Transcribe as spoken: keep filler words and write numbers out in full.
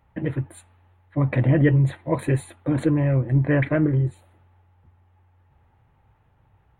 benefits for Canadian Forces personnel and their families.